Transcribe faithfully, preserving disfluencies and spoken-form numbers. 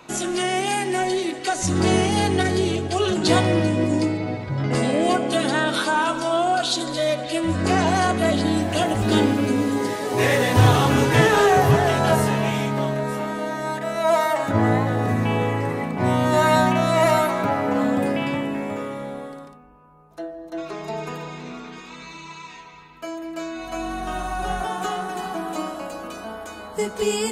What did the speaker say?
नहीं कसमें नहीं उलझन होठ है खामोश लेकिन कह रही धड़कन तेरे नाम में